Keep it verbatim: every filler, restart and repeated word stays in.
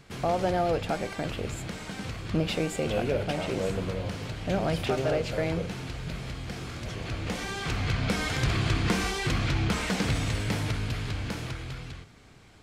All vanilla with chocolate crunches. Make sure you say yeah, chocolate you crunchies. In the middle. I don't like it's chocolate ice cream. Chocolate.